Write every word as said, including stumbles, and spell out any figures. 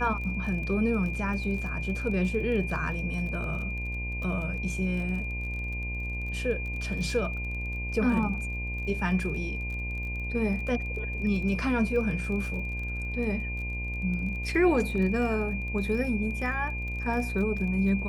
像很多那种家居杂志，特别是日杂里面的呃一些是陈设就很极繁主义、嗯、对，但是你你看上去又很舒服。对，嗯，其实我觉得我觉得宜家它所有的那些广